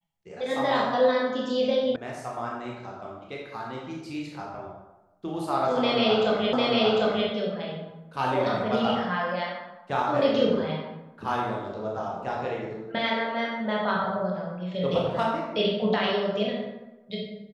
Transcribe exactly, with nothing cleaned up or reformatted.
तेरा तेरे अंदर सामान, अकल नाम की चीज है कि मैं सामान नहीं खाता हूँ, ठीक है, खाने की चीज खाता हूँ। तू सारा तूने सामान उठा मेरी के, चॉकलेट तूने मेरी उठा के, चॉकलेट क्यों खाई? खा ली तू मैंने, अपनी भी बता। खा गया। क्या तूने करेगी क्यों तू? खाया? खा लिया मैं तो, बता अब क्या करेगी तू? मैं ना मैं मैं पापा को बताऊंगी, फिर तो देखना। बता दे। तेरी कुटाई होती है ना, जो